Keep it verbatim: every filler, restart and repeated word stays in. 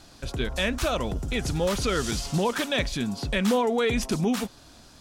And Tuttle. It's more service, more connections, and more ways to move